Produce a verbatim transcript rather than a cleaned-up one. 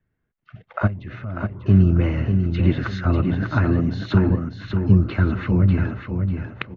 I defy any man to get a Solomon Island soul in California.